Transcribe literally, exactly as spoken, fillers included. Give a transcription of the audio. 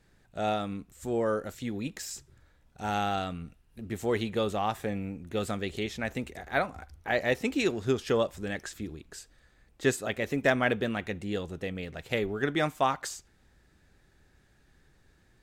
um, for a few weeks um, before he goes off and goes on vacation. I think I don't. I, I think he'll he'll show up for the next few weeks. Just like I think that might have been like a deal that they made. Like, hey, we're gonna be on Fox.